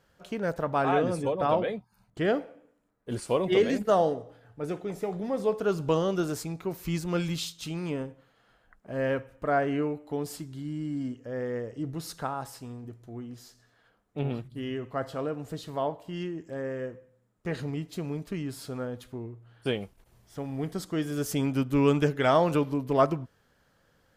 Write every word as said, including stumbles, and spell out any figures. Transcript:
aqui, né, trabalhando ah, eles foram e tal. Também? Quê? Eles foram também? Eles não, mas eu conheci algumas outras bandas, assim, que eu fiz uma listinha é, pra eu conseguir é, ir buscar, assim, depois. Uhum. Porque o Coachella é um festival que é, permite muito isso, né? Tipo, sim. São muitas coisas, assim, do, do underground ou do, do lado